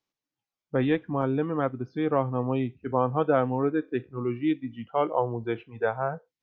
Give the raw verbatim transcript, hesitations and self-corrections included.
و یک معلم مدرسه راهنمایی که به آنها در مورد تکنولوژی دیجیتال آموزش می‌دهد.